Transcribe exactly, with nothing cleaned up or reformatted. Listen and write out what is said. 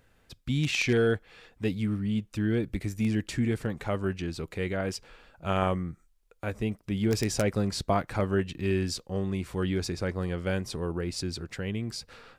Be sure that you read through it, because these are two different coverages, okay, guys? Um, I think the U S A Cycling spot coverage is only for U S A Cycling events or races or trainings.